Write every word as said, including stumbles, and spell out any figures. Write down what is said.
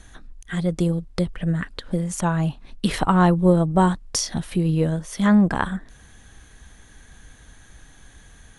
added the old diplomat with a sigh. "If I were but a few years younger."